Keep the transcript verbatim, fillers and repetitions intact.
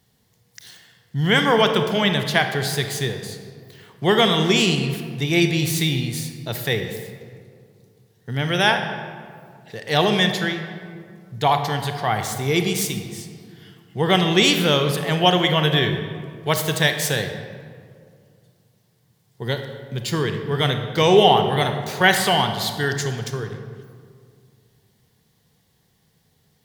Remember what the point of chapter six is. We're going to leave the A B Cs of faith. Remember that? The elementary doctrines of Christ, the A B Cs. We're going to leave those, and what are we going to do? What's the text say? We're going to, maturity. We're going to go on. We're going to press on to spiritual maturity.